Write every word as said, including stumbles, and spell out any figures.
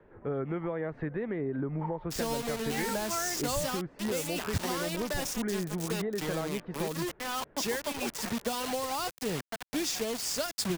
euh, ne veut rien céder, mais le mouvement social va le faire céder. Et c'est aussi euh, montrer qu'on est nombreux pour tous les ouvriers, les salariés qui sont en lutte.